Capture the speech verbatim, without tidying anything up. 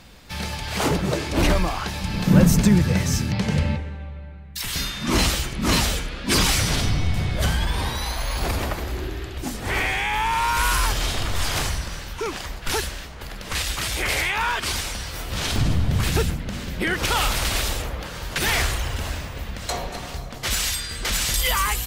Come on, let's do this. Here it comes!